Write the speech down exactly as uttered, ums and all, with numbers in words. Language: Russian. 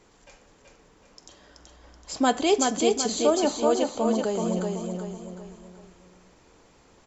Смотреть, смотреть, Соня ходит по магазинам.